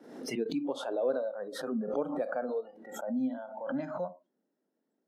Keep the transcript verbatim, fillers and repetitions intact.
estereotipos a la hora de realizar un deporte, a cargo de Estefanía Cornejo.